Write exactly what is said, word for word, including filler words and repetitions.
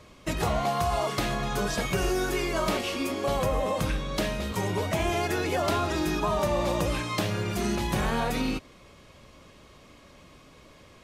土砂降りの日も凍える夜も